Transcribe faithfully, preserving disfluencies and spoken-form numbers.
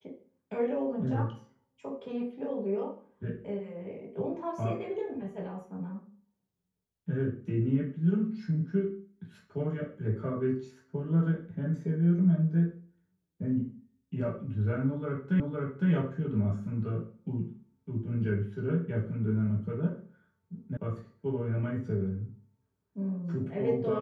Ki- Öyle olunca Evet. çok keyifli oluyor. E, Ee, onu tavsiye a- edebilirim mesela sana. evet deneyebilirim çünkü spor ya- rekabetçi sporları hem seviyorum hem de yani ya, düzenli olarak da olarak da yapıyordum aslında u- uzunca bir süre yakın döneme kadar. Basketbol oynamayı severim. Hmm, evet, Futbolda doğru.